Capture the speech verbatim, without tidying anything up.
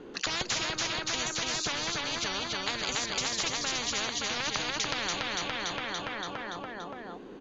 The current chairman is Sole Leader and is district manager.